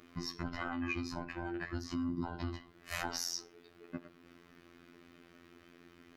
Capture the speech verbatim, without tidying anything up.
Das botanische Autorenkürzel lautet F O S S.